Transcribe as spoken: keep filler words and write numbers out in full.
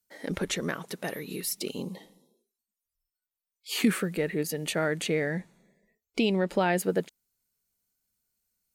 and put your mouth to better use, Dean. You forget who's in charge here, Dean replies with a